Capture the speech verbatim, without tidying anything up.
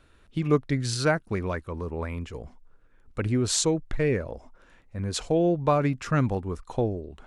He looked exactly like a little angel, but he was so pale, and his whole body trembled with cold.